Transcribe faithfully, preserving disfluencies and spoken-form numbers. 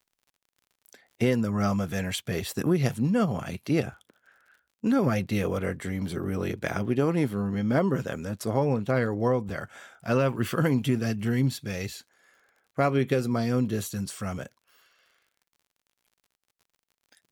in the realm of inner space that we have no idea. No idea what our dreams are really about. We don't even remember them. That's a whole entire world there. I love referring to that dream space, probably because of my own distance from it.